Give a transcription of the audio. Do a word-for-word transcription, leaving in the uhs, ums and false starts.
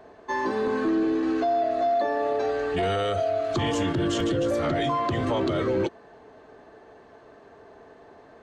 耶，继续人世间之财，樱花白露露。